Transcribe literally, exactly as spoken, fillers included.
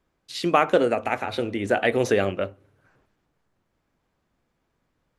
星巴克的打打卡圣地，在 Icon 这样的。